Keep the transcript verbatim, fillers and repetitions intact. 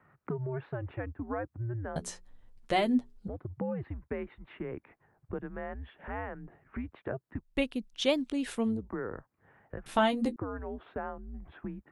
Still more sunshine to ripen the nut. Then, not a boy's impatient shake, but a man's hand reached up to pick it gently from the burr and find the kernel sound and sweet.